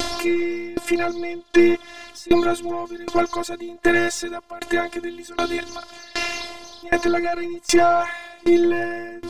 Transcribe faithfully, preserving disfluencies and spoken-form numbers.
che finalmente sembra smuovere qualcosa di interesse da parte anche dell'isola d'Elba. Niente, la gara inizia il